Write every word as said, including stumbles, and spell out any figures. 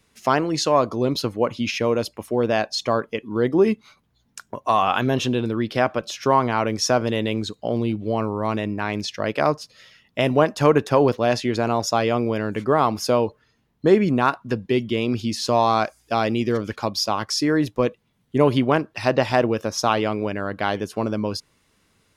finally saw a glimpse of what he showed us before that start at Wrigley. Uh, I mentioned it in the recap, but strong outing, seven innings, only one run and nine strikeouts, and went toe-to-toe with last year's N L Cy Young winner DeGrom. So maybe not the big game he saw uh, in either of the Cubs-Sox series, but you know, he went head-to-head with a Cy Young winner, a guy that's one of the most